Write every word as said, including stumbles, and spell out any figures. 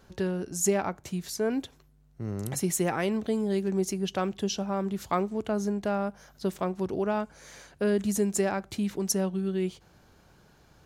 die sehr aktiv sind, mhm. sich sehr einbringen, regelmäßige Stammtische haben. Die Frankfurter sind da, also Frankfurt oder, äh, die sind sehr aktiv und sehr rührig.